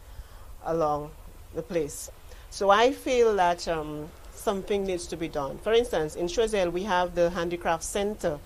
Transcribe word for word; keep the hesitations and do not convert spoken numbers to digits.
along the place. So I feel that um, something needs to be done. For instance, in Choiseul we have the Handicraft Center